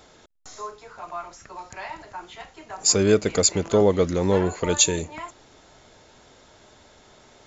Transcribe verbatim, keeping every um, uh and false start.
советы косметолога для новых врачей